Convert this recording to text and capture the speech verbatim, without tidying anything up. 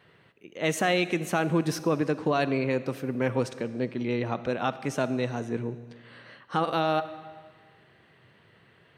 ऐसा एक इंसान हूँ जिसको अभी तक हुआ नहीं है, तो फिर मैं होस्ट करने के लिए यहाँ पर आपके सामने हाजिर हूँ। हाँ,